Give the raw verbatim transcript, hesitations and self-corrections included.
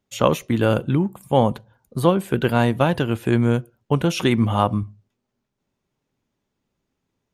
Schauspieler Luke Ford soll für drei weitere Filme unterschrieben haben.